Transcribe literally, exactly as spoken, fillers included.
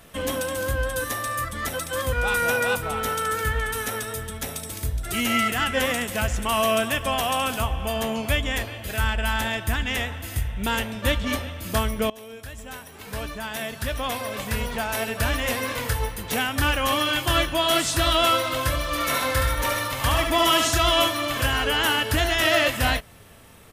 بابا بابا ایرده دستمال بالا موقع رردن من بگی بانگو بزن با ترک بازی کردن کمر و مای پاشتم آی پاشتم رردن زک